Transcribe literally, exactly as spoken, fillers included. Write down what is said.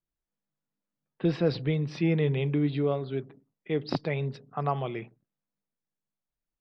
This has been seen in individuals with Epstein's anomaly.